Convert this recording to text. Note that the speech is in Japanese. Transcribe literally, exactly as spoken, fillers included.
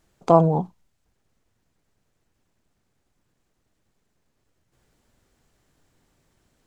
たの。